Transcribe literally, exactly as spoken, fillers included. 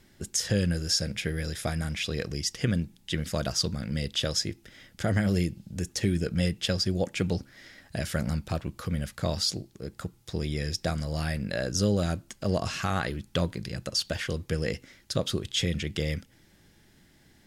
the turn of the century, really, financially at least. Him and Jimmy Floyd Hasselbank made Chelsea, primarily the two that made Chelsea watchable. Uh, Frank Lampard would come in, of course, a couple of years down the line. Uh, Zola had a lot of heart, he was dogged, he had that special ability to absolutely change a game.